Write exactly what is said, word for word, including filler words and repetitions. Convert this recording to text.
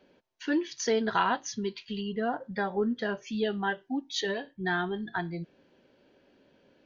Fünfzehn Ratsmitglieder, darunter vier Mapuche, nahmen an den